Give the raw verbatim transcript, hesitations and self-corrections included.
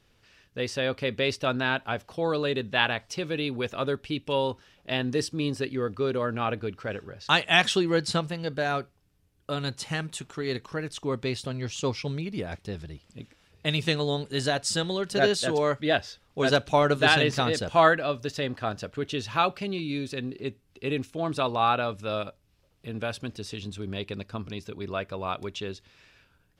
They say, okay, based on that, I've correlated that activity with other people, and this means that you're a good or not a good credit risk. I actually read something about an attempt to create a credit score based on your social media activity. It, Anything along, is that similar to that, this, or yes, or is that part of the same concept? That is part of the same concept, which is how can you use, and it, it informs a lot of the investment decisions we make in the companies that we like a lot, which is